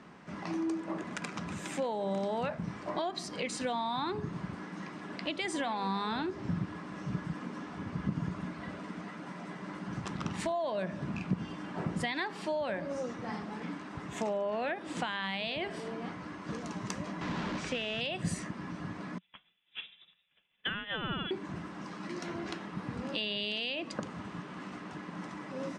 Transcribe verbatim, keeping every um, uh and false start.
four. Oops, it's wrong. It is wrong. Four. Zainab, four. Four, five, six, eight,